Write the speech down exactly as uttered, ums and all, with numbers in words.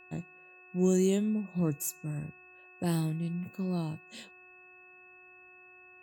William Hortzberg, bound in cloth,